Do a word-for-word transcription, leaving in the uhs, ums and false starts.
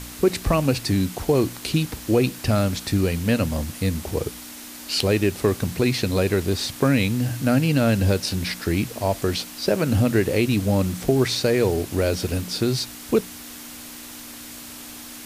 which promised to, quote, keep wait times to a minimum, end quote. Slated for completion later this spring, ninety-nine Hudson Street offers seven hundred eighty-one for-sale residences with